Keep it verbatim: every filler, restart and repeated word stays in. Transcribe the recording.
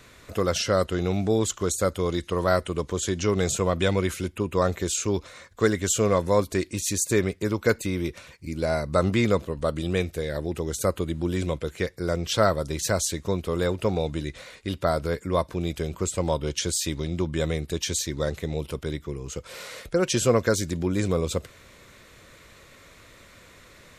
lasciato in un bosco, è stato ritrovato dopo sei giorni. Insomma, abbiamo riflettuto anche su quelli che sono a volte i sistemi educativi. Il bambino probabilmente ha avuto quest'atto di bullismo perché lanciava dei sassi contro le automobili, il padre lo ha punito in questo modo eccessivo, indubbiamente eccessivo e anche molto pericoloso. Però ci sono casi di bullismo e lo sappiamo